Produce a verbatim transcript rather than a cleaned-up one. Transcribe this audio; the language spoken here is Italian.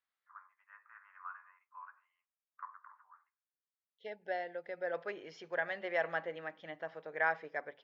condividete vi rimane nei ricordi proprio profondi. Che bello, che bello. Poi sicuramente vi armate di macchinetta fotografica perché